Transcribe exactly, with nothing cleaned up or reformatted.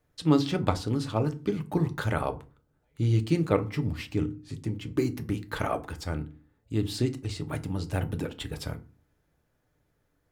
یس منٛز چھےٚ بسن ہنٛز حالت بالکل خراب۔ یہ یقین کرن چھ مشکل ز تم چھ بیٚیہ تہٕ بیٚیہ خراب گژھان، ییٚمہ سۭتۍ أسۍ وتہِ منٛز دربدر چھ گژھان۔